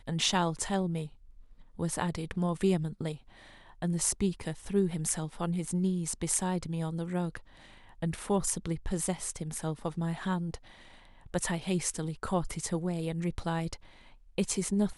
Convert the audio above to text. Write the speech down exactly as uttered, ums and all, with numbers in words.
and shall tell me," was added more vehemently, and the speaker threw himself on his knees beside me on the rug, and forcibly possessed himself of my hand, but I hastily caught it away and replied, "It is nothing.